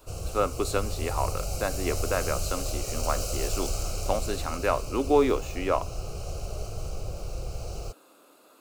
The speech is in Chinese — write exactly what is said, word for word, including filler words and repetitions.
虽然不升息好了，但是也不代表升息循环结束。同时强调，如果有需要，